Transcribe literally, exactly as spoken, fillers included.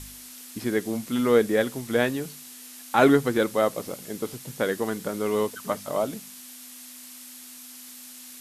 Y si te cumple lo del día del cumpleaños, algo especial pueda pasar. Entonces te estaré comentando luego qué pasa, ¿vale?